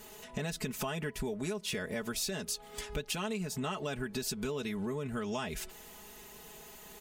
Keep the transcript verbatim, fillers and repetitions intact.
and has confined her to a wheelchair ever since. But Johnny has not let her disability ruin her life.